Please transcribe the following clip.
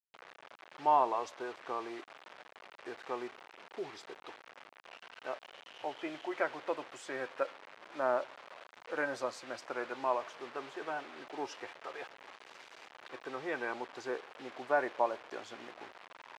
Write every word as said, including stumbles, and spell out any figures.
maalausta, jotka oli, jotka oli puhdistettu. Ja oltiin niin kuin ikään kuin totuttu siihen, että nämä renesanssimestareiden maalaukset on tämmöisiä vähän niin kuin ruskehtavia. Että ne on hienoja, mutta se niin kuin väripaletti on sen niin kuin